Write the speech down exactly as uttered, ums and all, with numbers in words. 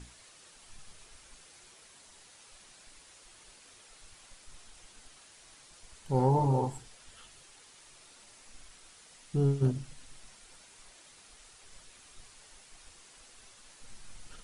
哦，嗯。